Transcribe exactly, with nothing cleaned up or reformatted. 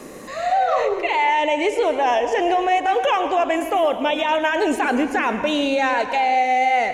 แกในที่สุดอ่ะฉันก็ไม่ต้องครองตัวเป็นโสดมายาวนานถึงสามสิบสามปีอ่ะแก